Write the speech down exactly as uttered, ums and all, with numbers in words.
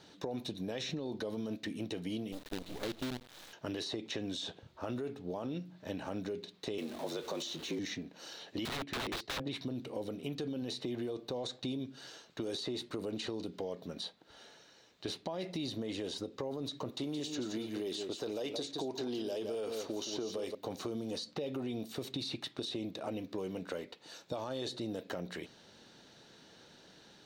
prompted national government to intervene in twenty eighteen under sections one hundred one and one hundred ten of the Constitution, leading to the establishment of an interministerial task team to assess provincial departments. Despite these measures, the province continues to regress, with the latest quarterly labour force survey confirming a staggering fifty-six percent unemployment rate, the highest in the country.